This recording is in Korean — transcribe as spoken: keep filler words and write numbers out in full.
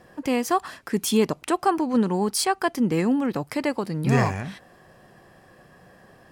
상태에서 그 뒤에 넓적한 부분으로 치약 같은 내용물을 넣게 되거든요. 네.